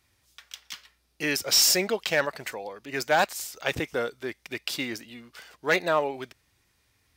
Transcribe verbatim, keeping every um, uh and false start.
is a single camera controller, because that's, I think, the, the, the key is that you, right now with